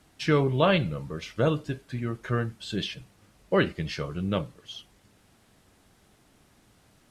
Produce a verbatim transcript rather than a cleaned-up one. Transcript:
Show line numbers relative to your current position, or you can show the numbers.